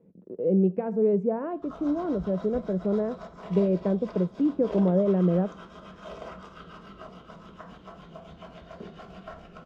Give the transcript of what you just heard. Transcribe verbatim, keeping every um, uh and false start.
en mi caso yo decía, ay, qué chingón, o sea, si una persona de tanto prestigio como Adela me da